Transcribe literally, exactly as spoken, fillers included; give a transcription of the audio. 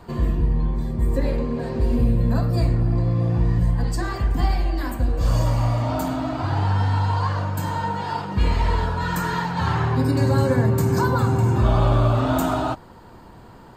You can do louder. Come on.